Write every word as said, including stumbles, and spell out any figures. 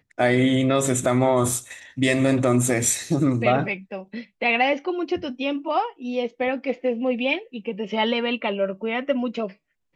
Ahí nos estamos viendo entonces, ¿va? Perfecto. Te agradezco mucho tu tiempo y espero que estés muy bien y que te sea leve el calor. Cuídate mucho.